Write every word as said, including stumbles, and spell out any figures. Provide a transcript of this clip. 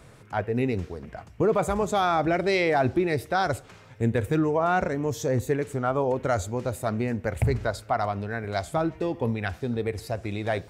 a tener en cuenta. Bueno, pasamos a hablar de Alpinestars. En tercer lugar, hemos eh, seleccionado otras botas también perfectas para abandonar el asfalto, combinación de versatilidad y